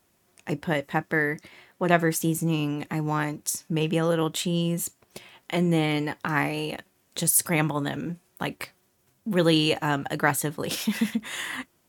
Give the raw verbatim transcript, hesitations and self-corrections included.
I put pepper, whatever seasoning I want, maybe a little cheese, and then I just scramble them like really um, aggressively.